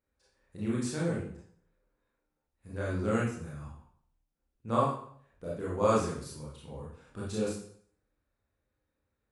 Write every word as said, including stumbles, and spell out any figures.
And you returned. And I learned now, not that there was ever so much more, but just